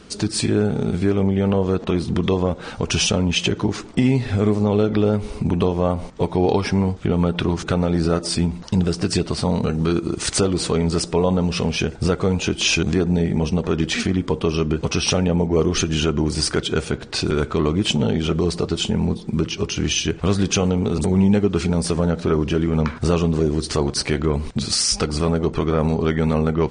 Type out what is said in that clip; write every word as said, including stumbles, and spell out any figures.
Inwestycje wielomilionowe to jest budowa oczyszczalni ścieków i równolegle budowa około ośmiu kilometrów kanalizacji. Inwestycje to są jakby w celu swoim zespolone, muszą się zakończyć w jednej, można powiedzieć, chwili po to, żeby oczyszczalnia mogła ruszyć, żeby uzyskać efekt ekologiczny i żeby ostatecznie móc być oczywiście rozliczonym z unijnego dofinansowania, które udzielił nam Zarząd Województwa Łódzkiego z tak zwanego programu regionalnego